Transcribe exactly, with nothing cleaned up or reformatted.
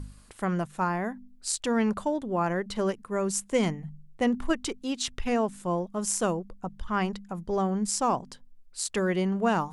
from the fire, stir in cold water till it grows thin. Then put to each pailful of soap a pint of blown salt. Stir it in well.